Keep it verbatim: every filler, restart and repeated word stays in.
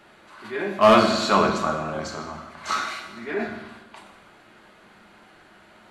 You get it? Oh, this is just silly slide on it, so. You get it?